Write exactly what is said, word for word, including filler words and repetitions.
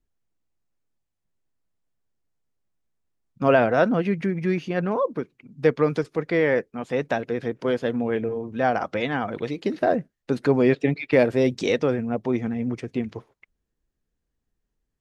No, la verdad, no, yo, yo, yo dije, no, pues de pronto es porque, no sé, tal vez eh, pues el modelo le hará pena o algo así, quién sabe. Pues como ellos tienen que quedarse ahí quietos en una posición ahí mucho tiempo.